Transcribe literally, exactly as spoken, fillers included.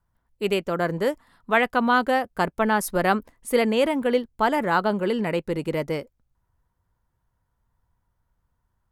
இதைத் தொடர்ந்து, வழக்கமாக கற்பனாசுவரம் சில நேரங்களில் பல ராகங்களில் நடைபெறுகிறது.